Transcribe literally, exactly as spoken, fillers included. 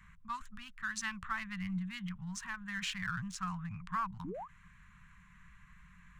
Both bakers and private individuals have their share in solving the problem.